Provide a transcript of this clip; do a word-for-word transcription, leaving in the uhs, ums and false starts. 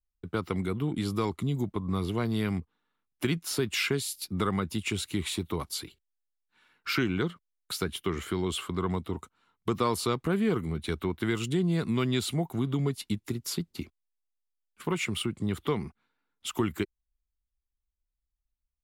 В пятом году издал книгу под названием «тридцать шесть драматических ситуаций». Шиллер, кстати, тоже философ и драматург, пытался опровергнуть это утверждение, но не смог выдумать и тридцати. Впрочем, суть не в том, сколько